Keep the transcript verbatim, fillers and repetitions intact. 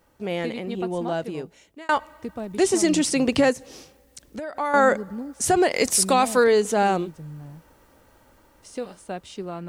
man and he will love you. Now, this is interesting because there are some, it's scoffer is, um,